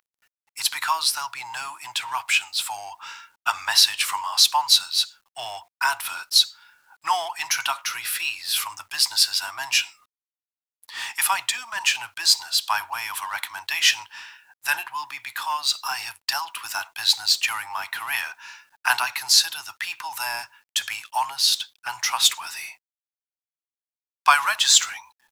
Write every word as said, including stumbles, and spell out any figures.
It's because there'll be no interruptions for a message from our sponsors or adverts, nor introductory fees from the businesses I mention. If I do mention a business by way of a recommendation, then it will be because I have dealt with that business during my career, and I consider the people there to be honest and trustworthy. By registering,